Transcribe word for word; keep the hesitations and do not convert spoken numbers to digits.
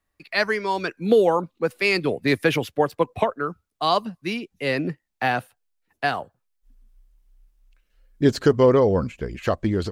every moment more with FanDuel, the official sportsbook partner of the N F L. It's Kubota Orange Day. Shop the year's